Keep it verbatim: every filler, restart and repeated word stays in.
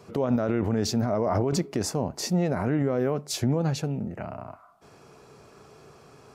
또한 나를 보내신 아버지께서 친히 나를 위하여 증언하셨느니라.